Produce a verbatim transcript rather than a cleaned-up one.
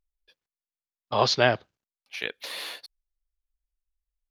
Oh, snap. Shit.